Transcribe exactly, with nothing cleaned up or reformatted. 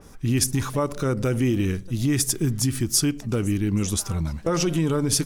Есть нехватка доверия, есть дефицит доверия между сторонами. Также генеральный секретарь